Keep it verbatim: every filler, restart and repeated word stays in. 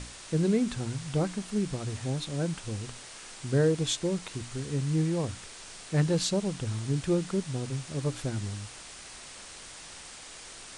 In the meantime, Doctor Fleabody has, I am told, married a storekeeper in New York, and has settled down into a good mother of a family.